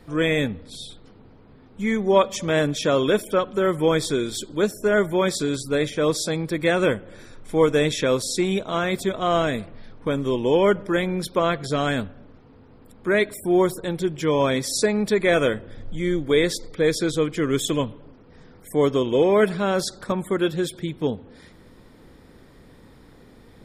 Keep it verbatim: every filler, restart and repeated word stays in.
reigns. You watchmen shall lift up their voices, with their voices they shall sing together, for they shall see eye to eye when the Lord brings back Zion. Break forth into joy, sing together, you waste places of Jerusalem, for the Lord has comforted his people.